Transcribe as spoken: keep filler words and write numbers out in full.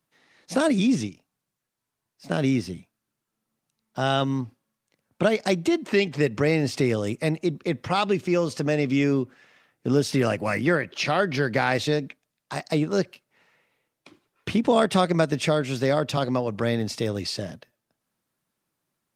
It's not easy. It's not easy. Um, but I, I did think that Brandon Staley, and it, it probably feels to many of you who listen, you're like, well, you're a Charger guy. So I, I look, people are talking about the Chargers. They are talking about what Brandon Staley said.